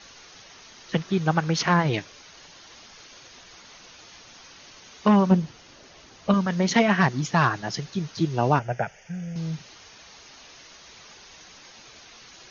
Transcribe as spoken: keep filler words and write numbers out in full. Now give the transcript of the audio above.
ฉันกินแล้วมันไม่ใช่อ่ะเออมันเออมันไม่ใช่อาหารอีสานนะฉันกินกินแล้วอ่ะมันแบบอืม